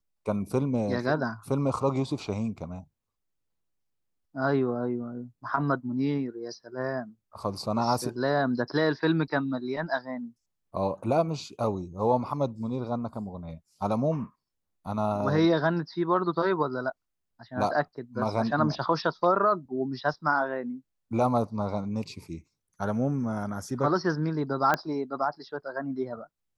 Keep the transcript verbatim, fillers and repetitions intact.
كان فيلم يا فيلم, جدع. فيلم اخراج يوسف شاهين كمان. ايوه ايوه ايوه، محمد منير، يا سلام. خالص انا عاسف. السلام، ده تلاقي الفيلم كان مليان اغاني. اه لا مش قوي، هو محمد منير غنى كام اغنيه على العموم. انا وهي غنت فيه برضو طيب ولا لا؟ عشان لا اتاكد، ما بس غن... عشان انا مش هخش اتفرج ومش هسمع اغاني. لا ما ما غنتش فيه. على العموم انا هسيبك. خلاص يا زميلي، ببعت لي ببعت لي شويه اغاني ليها بقى.